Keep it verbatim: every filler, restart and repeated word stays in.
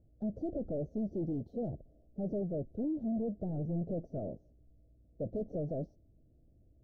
A typical C C D chip has over three hundred thousand pixels. The pixels are